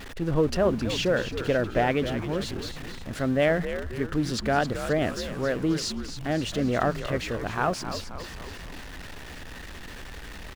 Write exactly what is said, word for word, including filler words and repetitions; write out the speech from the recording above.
To the hotel, to be sure, to get our baggage and horses. And from there, if it pleases God, to France, where at least I understand the architecture of the houses.